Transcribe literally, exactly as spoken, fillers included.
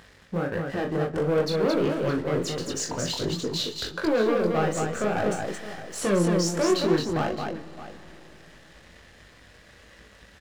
Margaret had not the words ready for an answer to this question, which took her a little by surprise. So Miss Thornton replied,